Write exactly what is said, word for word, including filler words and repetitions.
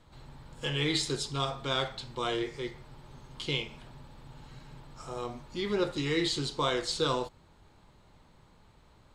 an ace that's not backed by a king. Um, even if the ace is by itself,